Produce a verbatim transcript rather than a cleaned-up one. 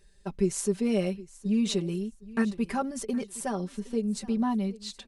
up is severe, usually, and becomes in itself a thing to be managed.